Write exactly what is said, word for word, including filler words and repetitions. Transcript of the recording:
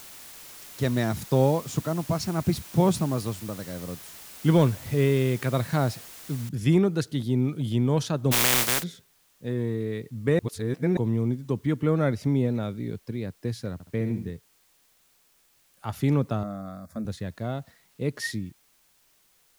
Και με αυτό σου κάνω πάσα να πεις πώς θα μας δώσουν τα δέκα ευρώ τους. Λοιπόν, ε, καταρχάς, δίνοντας και γιν, γινόσα το members, ε, μπαίνοντας σε ένα community, το οποίο πλέον αριθμεί ένα, δύο, τρία, τέσσερα, πέντε, αφήνω τα φαντασιακά, έξι